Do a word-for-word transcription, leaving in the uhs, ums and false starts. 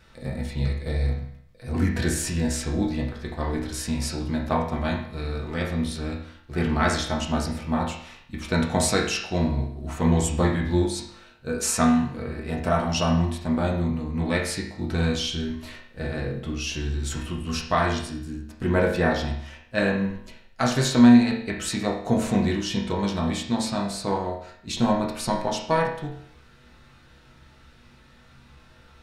enfim, a, a literacia em saúde, e em particular a literacia em saúde mental também, uh, leva-nos a ler mais e estamos mais informados, e portanto conceitos como o famoso baby blues uh, são, uh, entraram já muito também no, no, no léxico das, uh, dos, uh, sobretudo dos pais de, de, de primeira viagem. Um, Às vezes também é, é possível confundir os sintomas. Não, isto não são só, isto não é uma depressão pós-parto,